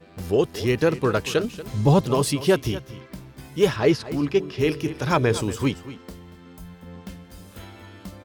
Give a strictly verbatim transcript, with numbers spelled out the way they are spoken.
वो theatre production बहुत नौसिखिया थी। ये हाई स्कूल के खेल की तरह महसूस हुई।